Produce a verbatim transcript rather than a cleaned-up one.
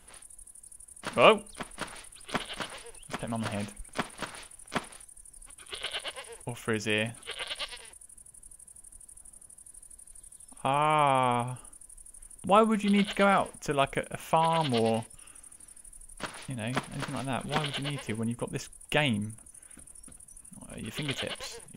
Oh! Hit him on the head. Or for his ear. Ah. Why would you need to go out to like a, a farm or, you know, anything like that? Why would you need to when you've got this game at your fingertips?